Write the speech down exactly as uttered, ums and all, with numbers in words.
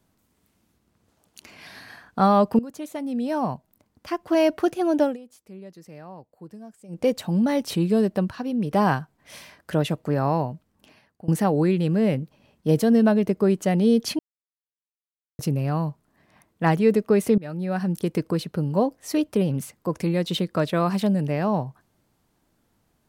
어, 공구칠사 님이요. 타코의 Putting on the Ritz 들려주세요. 고등학생 때 정말 즐겨 듣던 팝입니다. 그러셨고요. 공사오일님은 예전 음악을 듣고 있자니 친구지네요. 라디오 듣고 있을 명희와 함께 듣고 싶은 곡 Sweet Dreams 꼭 들려주실 거죠 하셨는데요.